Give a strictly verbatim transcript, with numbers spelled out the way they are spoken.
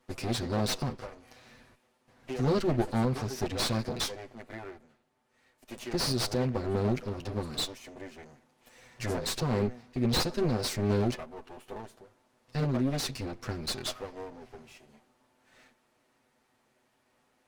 The case lights up. The light will go on for thirty seconds. This is a standby mode of the device. During this time, you can set the N A S free mode and leave a secure premises.